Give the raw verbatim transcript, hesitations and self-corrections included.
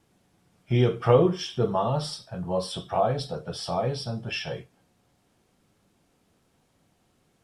He approached the mass and was surprised at the size and the shape.